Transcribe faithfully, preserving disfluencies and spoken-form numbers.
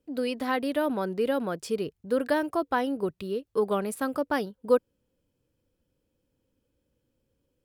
ଦୁଇ ଧାଡ଼ିର ମନ୍ଦିର ମଝିରେ ଦୁର୍ଗାଙ୍କ ପାଇଁ ଗୋଟିଏ ଓ ଗଣେଶଙ୍କ ପାଇଁ ଗୋ